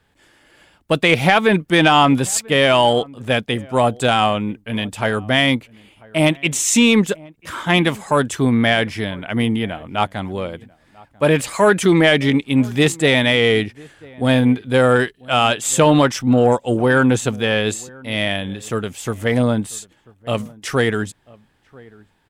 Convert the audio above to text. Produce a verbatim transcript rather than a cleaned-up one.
But they haven't been on the scale that they've brought down an entire bank. And it seemed kind of hard to imagine. I mean, you know, knock on wood. But it's hard to imagine in this day and age when there's uh, so much more awareness of this and sort of surveillance of traders.